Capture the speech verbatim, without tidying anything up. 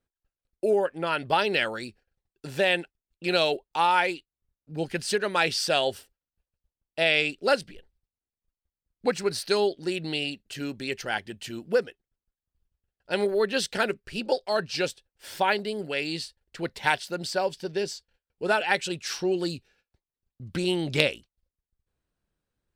or non-binary, then, you know, I will consider myself a lesbian, which would still lead me to be attracted to women. I mean, we're just kind of, people are just finding ways to attach themselves to this without actually truly being gay.